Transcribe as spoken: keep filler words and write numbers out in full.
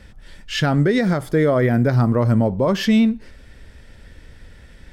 شنبه هفته آینده همراه ما باشین.